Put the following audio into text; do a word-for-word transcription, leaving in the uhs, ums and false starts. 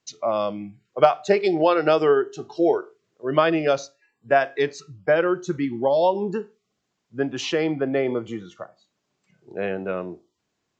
um, about taking one another to court, reminding us that it's better to be wronged than to shame the name of Jesus Christ. And um,